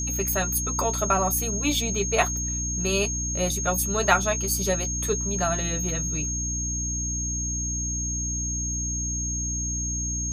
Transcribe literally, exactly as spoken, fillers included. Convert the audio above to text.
Fait que c'est un petit peu contrebalancé. Oui, j'ai eu des pertes, mais euh, j'ai perdu moins d'argent que si j'avais tout mis dans le V F V.